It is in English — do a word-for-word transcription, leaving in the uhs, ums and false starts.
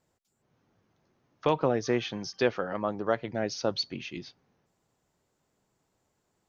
Vocalizations differ among the recognized subspecies.